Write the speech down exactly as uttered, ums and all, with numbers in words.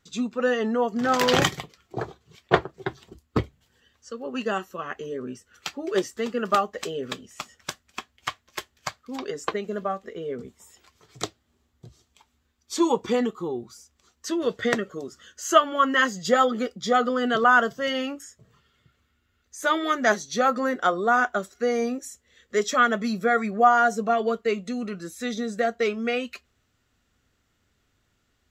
Jupiter and North Node. So what we got for our Aries? Who is thinking about the Aries? Who is thinking about the Aries? Two of Pentacles. Two of Pentacles. Someone that's juggling a lot of things. Someone that's juggling a lot of things. They're trying to be very wise about what they do, the decisions that they make.